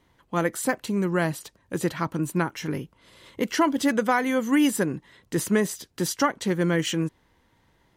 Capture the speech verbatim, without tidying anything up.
while accepting the rest as it happens naturally. It trumpeted the value of reason, dismissed destructive emotions,